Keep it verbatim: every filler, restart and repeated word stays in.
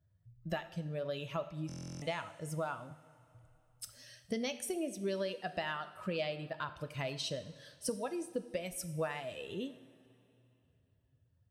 that can really help you stand out as well. The next thing is really about creative application. So what is the best way